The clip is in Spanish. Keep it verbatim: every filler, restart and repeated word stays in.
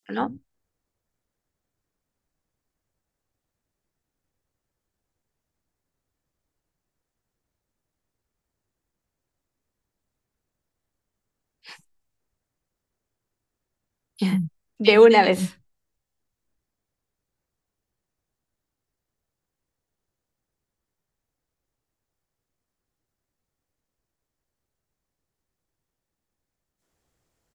¿no? De una vez.